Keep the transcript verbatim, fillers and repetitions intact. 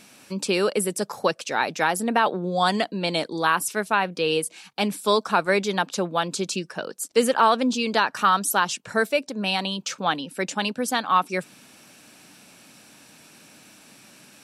Two is it's a quick dry, dries in about one minute, lasts for five days, and full coverage in up to one to two coats. Visit oliveandjune.com slash perfectmanny20 for twenty percent off your